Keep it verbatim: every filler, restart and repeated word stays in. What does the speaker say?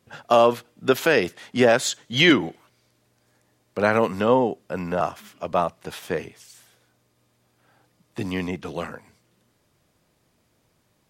of the faith. Yes, you. But I don't know enough about the faith. Then you need to learn.